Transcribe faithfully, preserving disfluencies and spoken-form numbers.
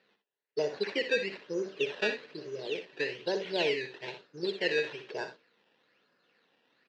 La société dispose de cinq filiales dont Valsa et Lucas, Metalurgica.